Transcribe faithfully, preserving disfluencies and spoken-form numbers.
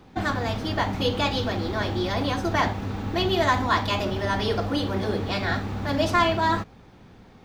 ทำอะไรที่แบบทรีตแกดีกว่านี้หน่อยดีแล้วอันนี้คือแบบไม่มีเวลาโทรหาแกแต่มีเวลาไปอยู่กับผู้หญิงคนอื่นเนี่ยนะมันไม่ใช่ปะ